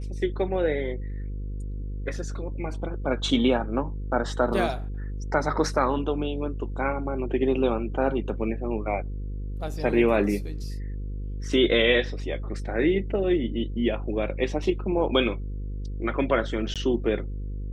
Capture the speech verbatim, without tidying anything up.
así como de... Ese es como más para, para chilear, ¿no? Para estar... Ya. Estás acostado un domingo en tu cama, no te quieres levantar y te pones a jugar. Hacia Rivaldi. Sí, eso, sí, acostadito y, y, y a jugar. Es así como, bueno, una comparación súper